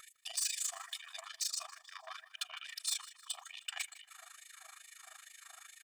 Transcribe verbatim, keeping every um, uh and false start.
die sie vor allem in enger Zusammenarbeit mit Religionsphilosophie durchführen.